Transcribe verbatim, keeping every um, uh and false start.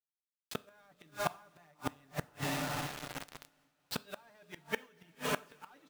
so that I can buy back mankind, so that I have the ability. I just